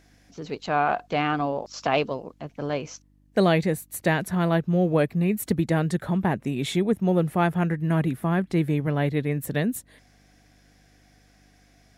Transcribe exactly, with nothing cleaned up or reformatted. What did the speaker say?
which are down or stable at the least. The latest stats highlight more work needs to be done to combat the issue, with more than five hundred ninety-five D V-related incidents.